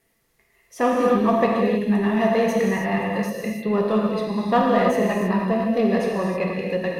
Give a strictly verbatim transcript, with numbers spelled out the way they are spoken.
Saudil on OPEC-i liikmena ühed eeskõnelejatest, et tuua tootmismahud alla ja sellega naftahinda ülespoole kergitada.